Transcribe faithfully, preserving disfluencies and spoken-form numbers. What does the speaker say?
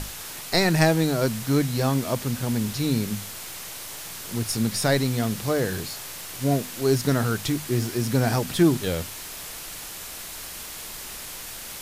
and having a good young up-and-coming team with some exciting young players won't is going to hurt too is is going to help too. Yeah.